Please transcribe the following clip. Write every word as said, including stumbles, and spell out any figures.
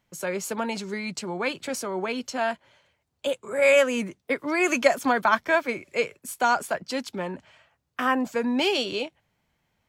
So if someone is rude to a waitress or a waiter, it really, it really gets my back up. It, it starts that judgment. And for me,